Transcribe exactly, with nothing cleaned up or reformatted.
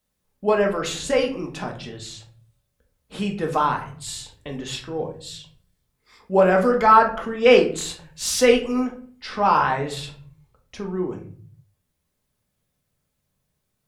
Whatever Satan touches, he divides and destroys. Whatever God creates, Satan tries to ruin.